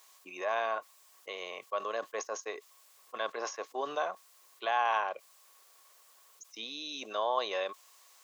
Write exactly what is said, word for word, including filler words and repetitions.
actividad. Eh, cuando una empresa se, una empresa se funda, claro, sí, no, y además